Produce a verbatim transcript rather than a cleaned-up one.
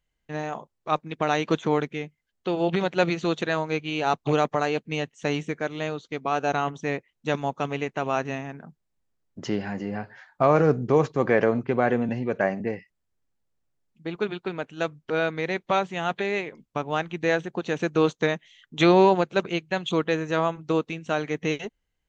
है, अपनी पढ़ाई को छोड़ के। तो वो भी मतलब ये सोच रहे होंगे कि आप पूरा पढ़ाई अपनी अच्छ- सही से कर लें, उसके बाद आराम से जब मौका मिले तब आ जाए, है ना। जी हाँ, जी हाँ। और दोस्त वगैरह उनके बारे में नहीं बताएंगे? बिल्कुल बिल्कुल, मतलब अ, मेरे पास यहाँ पे भगवान की दया से कुछ ऐसे दोस्त हैं जो मतलब एकदम छोटे से, जब हम दो तीन साल के थे